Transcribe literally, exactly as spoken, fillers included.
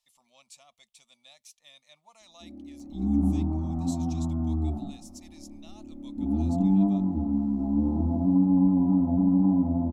from one topic to the next, and, and what I like is you would think, oh, this is just a book of lists. It is not a book of lists. You have a